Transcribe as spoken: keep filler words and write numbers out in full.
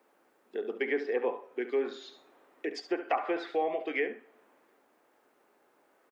the, the biggest ever, because it's the toughest form of the game.